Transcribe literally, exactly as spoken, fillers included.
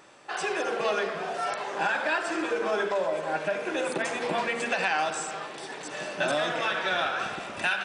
Got you, little bully. I got you, little bully boy. Now take the little painted pony to the house. That's okay. Kind of like uh,